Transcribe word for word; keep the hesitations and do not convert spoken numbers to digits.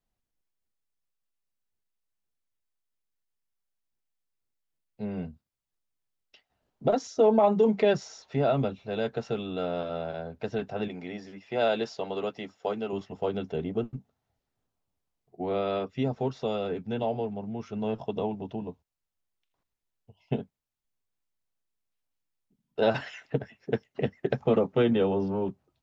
امم بس هم عندهم كاس فيها امل، لا كاس ال- كاس الاتحاد الانجليزي فيها لسه، هم دلوقتي في فاينل، وصلوا فاينل تقريبا، وفيها فرصه ابننا عمر مرموش انه ياخد اول بطوله. رافينيا مظبوط.